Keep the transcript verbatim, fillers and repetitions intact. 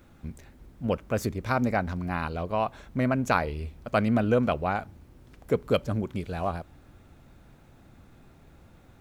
หมดประสิทธิภาพในการทำงานแล้วก็ไม่มั่นใจตอนนี้มันเริ่มแบบว่าเกือบเกือบจะหงุดหงิดแล้วครับ